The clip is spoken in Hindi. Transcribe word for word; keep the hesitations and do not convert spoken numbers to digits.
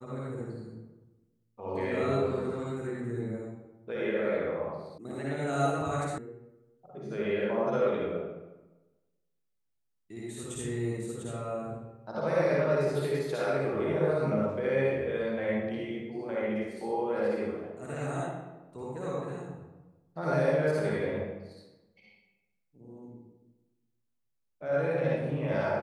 मैं खरीद ओके दाल तो मैं खरीद देगा। सही है भाई बॉस। मैंने कहा दाल पाँच। अभी सही है कौन सा करेगा। एक सौ छः एक सौ चार। हाँ तो भाई मेरे पास एक सौ छह एक सौ चार की थोड़ी है, मेरे पास नब्बे नाइन्टी टू नाइन्टी फोर ऐसे ही होते हैं। अरे हाँ, तो क्या हो गया। हाँ नए प्लेयर्स खरीदेंगे। हम्म, अरे नहीं यार।